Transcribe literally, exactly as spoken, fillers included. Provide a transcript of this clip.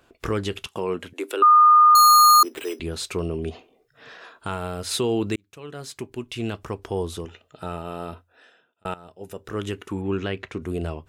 project called Develop with Radio Astronomy. Uh, so they told us to put in a proposal uh, uh, of a project we would like to do in our